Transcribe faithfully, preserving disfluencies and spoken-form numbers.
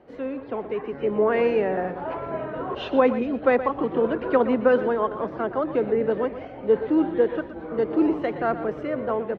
Ceux qui ont été témoins euh, choyés ou peu importe autour d'eux, puis qui ont des besoins. On, on se rend compte qu'il y a des besoins de, tout, de, tout, de tous les secteurs possibles. Donc, de